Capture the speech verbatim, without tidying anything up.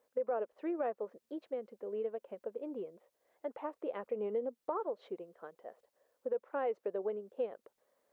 They brought up three rifles, and each man took the lead of a camp of Indians, and passed the afternoon in a bottle-shooting contest, with a prize for the winning camp.